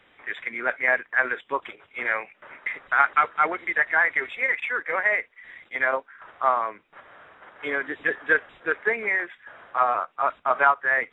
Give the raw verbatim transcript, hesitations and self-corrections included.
Just, can you let me out of, out of this booking? You know, I, I I wouldn't be that guy who goes, yeah, sure, go ahead. You know, um, you know, the the the, the thing is uh, uh, about that,